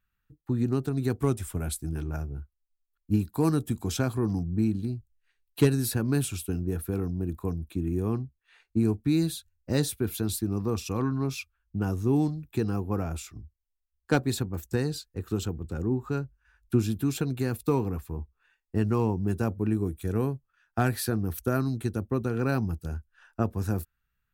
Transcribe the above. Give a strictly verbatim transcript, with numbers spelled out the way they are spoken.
που γινόταν για πρώτη φορά στην Ελλάδα. Η εικόνα του εικοσάχρονου Μπίλι κέρδισε αμέσως το ενδιαφέρον μερικών κυριών, οι οποίες έσπευσαν στην οδό Σόλωνος να δουν και να αγοράσουν. Κάποιες από αυτές, εκτός από τα ρούχα, του ζητούσαν και αυτόγραφο, ενώ μετά από λίγο καιρό άρχισαν να φτάνουν και τα πρώτα γράμματα από τα